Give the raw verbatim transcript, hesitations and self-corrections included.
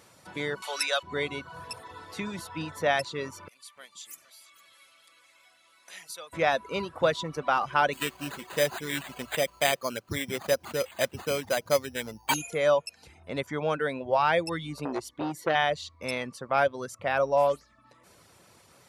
Beer fully upgraded, two speed sashes, and sprint shoes. So if you have any questions about how to get these accessories, you can check back on the previous episode, episodes. I covered them in detail. And if you're wondering why we're using the Speed Sash and Survivalist catalog,